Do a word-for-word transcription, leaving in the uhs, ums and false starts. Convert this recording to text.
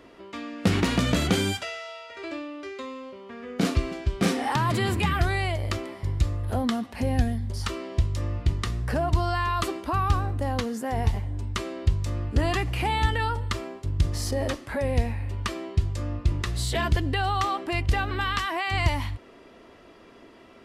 I just got rid of my parents. Couple hours apart, that was that. Lit a candle, said a prayer. Shut the door, picked up my